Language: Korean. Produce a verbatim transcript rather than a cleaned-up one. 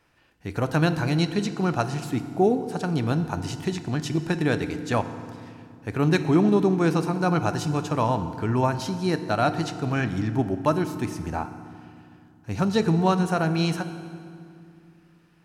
그렇다면 당연히 퇴직금을 받으실 수 있고 사장님은 반드시 퇴직금을 지급해드려야 되겠죠. 그런데 고용노동부에서 상담을 받으신 것처럼 근로한 시기에 따라 퇴직금을 일부 못 받을 수도 있습니다. 현재 근무하는 사람이 사...